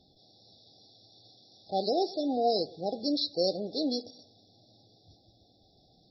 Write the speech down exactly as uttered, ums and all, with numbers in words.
Колеса моет Моргенштерн ремикс.